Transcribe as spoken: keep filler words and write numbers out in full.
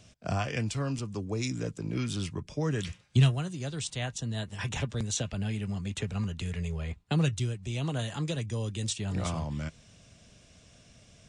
uh, in terms of the way that the news is reported. You know, one of the other stats in that, I got to bring this up. I know you didn't want me to, but I'm going to do it anyway. I'm going to do it, B. I'm going to I'm going to go against you on this oh, one. Oh, man.